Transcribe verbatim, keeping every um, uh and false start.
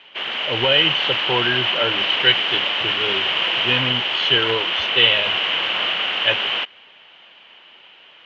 Away supporters are restricted to the Jimmy Cyril stand at the